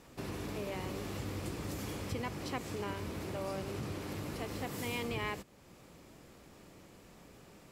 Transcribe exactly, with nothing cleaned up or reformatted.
Ayan. Sinap-chap na doon. Chap-chap na yan ni ate.